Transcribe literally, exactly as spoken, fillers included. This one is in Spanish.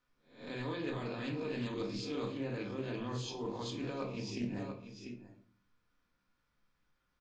Creó el Departamento de Neurofisiología del Royal North Shore Hospital en Sídney.